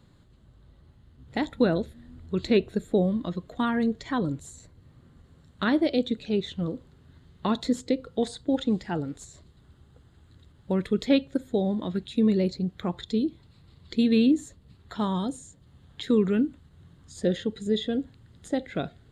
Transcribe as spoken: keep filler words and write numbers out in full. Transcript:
That wealth will take the form of acquiring talents, either educational, artistic, or sporting talents, or it will take the form of accumulating property, T Vs, cars, children, social position, et cetera.